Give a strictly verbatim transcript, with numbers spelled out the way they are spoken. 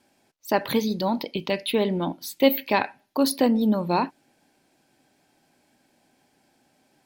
Sa présidente est actuellement Stefka Kostadinova.